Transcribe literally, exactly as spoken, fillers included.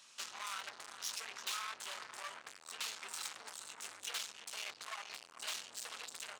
On straight line, don't work. So niggas is forced to just and call me dead. So it's the